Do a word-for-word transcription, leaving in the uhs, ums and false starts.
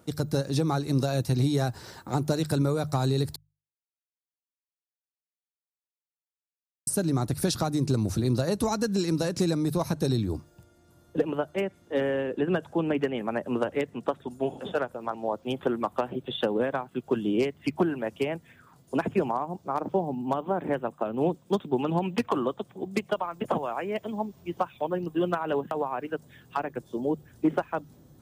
طريقة جمع الإمضاءات هل هي عن طريق المواقع الإلكترونية؟ سلي معك كيفاش قاعدين تلموا في الإمضاءات وعدد الإمضاءات اللي لميتوها حتى لليوم؟ الإمضاءات آه لازم تكون ميدانية، معناها إمضاءات نتصل مباشرة مع المواطنين في المقاهي، في الشوارع، في الكليات، في كل مكان، ونحكيوا معهم نعرفوهم مظهر هذا القانون، نطلبوا منهم بكل لطف وطبعا بطواعية انهم يصحوا يمضيونا على وسوى عريضة حركة صمود لسحب